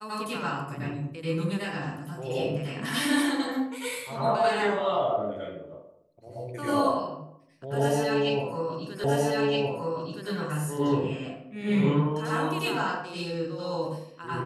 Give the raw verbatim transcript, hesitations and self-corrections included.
カラオケバーとかに行って飲みながら叩きみたいな。カラオケバーみたいな。そう、私は結構行く、私は結構行くのが好きで、うん、カラオケバーっていうと、あ